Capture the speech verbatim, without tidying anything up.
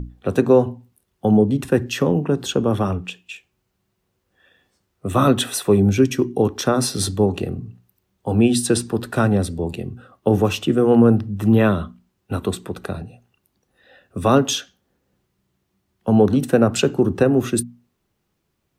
Dlatego o modlitwę ciągle trzeba walczyć. Walcz w swoim życiu o czas z Bogiem, o miejsce spotkania z Bogiem, o właściwy moment dnia na to spotkanie. Walcz o modlitwę na przekór temu wszystkiemu,